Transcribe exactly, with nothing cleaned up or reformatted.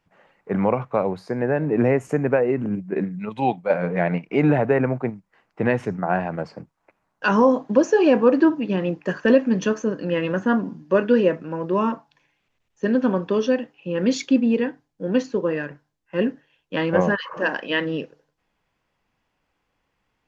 المراهقه او السن ده اللي هي السن بقى ايه ال- النضوج بقى، يعني ايه الهدايا اللي ممكن تناسب معاها مثلا؟ اهو بص، هي برضو يعني بتختلف من شخص، يعني مثلا برضو هي موضوع سن تمنتاشر هي مش كبيرة ومش صغيرة. حلو. يعني مثلا اه. انت يعني